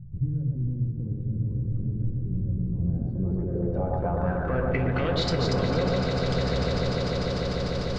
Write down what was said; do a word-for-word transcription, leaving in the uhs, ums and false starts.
I'm not going to really talk about that, but in regards to the